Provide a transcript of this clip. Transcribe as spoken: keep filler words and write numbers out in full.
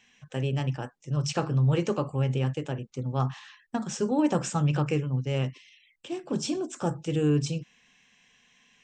ったり何かっていうのを近くの森とか公園でやってたりっていうのが、なんかすごいたくさん見かけるので、結構ジム使ってる人